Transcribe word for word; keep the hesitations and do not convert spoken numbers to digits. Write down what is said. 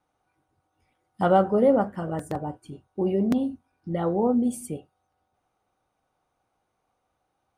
abagore bakabaza bati uyu ni Nawomi se